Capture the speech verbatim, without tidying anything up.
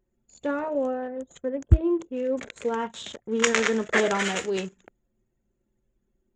Star Wars for the GameCube slash we are gonna play it on that Wii.